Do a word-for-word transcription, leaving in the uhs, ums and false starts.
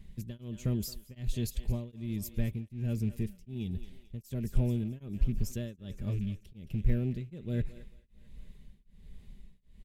Donald Trump's fascist qualities back in two thousand fifteen and started calling them out, and people said, like, oh, you can't compare him to Hitler.